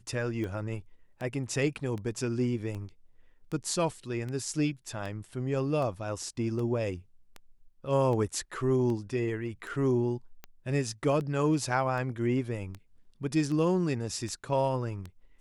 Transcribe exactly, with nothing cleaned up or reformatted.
Tell you, honey, I can take no bitter leaving, but softly in the sleep time from your love I'll steal away. Oh, it's cruel, dearie, cruel, and it's God knows how I'm grieving, but his loneliness is calling,